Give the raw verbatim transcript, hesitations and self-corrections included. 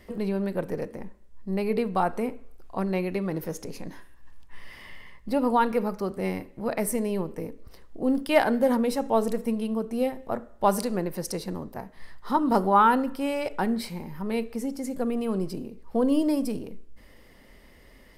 अपने जीवन में करते रहते हैं, नेगेटिव बातें और नेगेटिव मैनिफेस्टेशन। जो भगवान के भक्त होते हैं वो ऐसे नहीं होते, उनके अंदर हमेशा पॉजिटिव थिंकिंग होती है और पॉजिटिव मैनिफेस्टेशन होता है। हम भगवान के अंश हैं, हमें किसी चीज़ की कमी नहीं होनी चाहिए, होनी ही नहीं चाहिए।